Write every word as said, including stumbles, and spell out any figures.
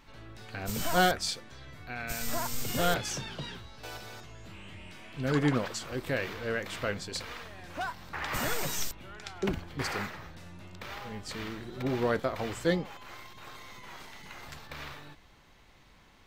And that. And that. No, we do not. Okay, they're extra bonuses. Ooh, missed him. I need to wall ride that whole thing.